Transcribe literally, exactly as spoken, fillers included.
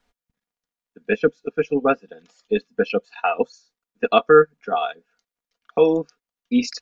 The bishop's official residence is the Bishop's House, The Upper Drive, Hove, East